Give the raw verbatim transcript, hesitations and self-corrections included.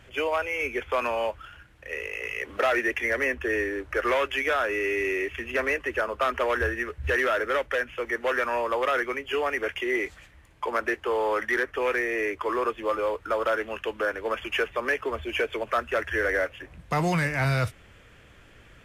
Giovani che sono eh, bravi tecnicamente, per logica e fisicamente, che hanno tanta voglia di, di arrivare, però penso che vogliano lavorare con i giovani perché, come ha detto il direttore, con loro si vuole lavorare molto bene, come è successo a me e come è successo con tanti altri ragazzi. Pavone, uh...